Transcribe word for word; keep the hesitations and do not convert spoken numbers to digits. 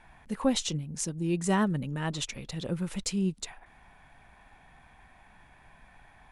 The questionings of the examining magistrate had over-fatigued her.